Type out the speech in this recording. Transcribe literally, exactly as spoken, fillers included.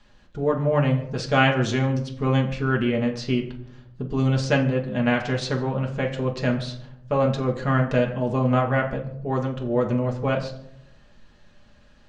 Toward morning, the sky resumed its brilliant purity and its heat. The balloon ascended, and after several ineffectual attempts, fell into a current that, although not rapid, bore them toward the northwest.